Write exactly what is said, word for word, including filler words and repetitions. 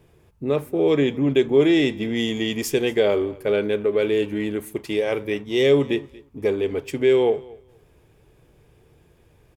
nafoore dunde gore diwi leydi Sénégal kala neɗɗo ɓaleejo ina foti arde ƴeewde galle maccuɓe o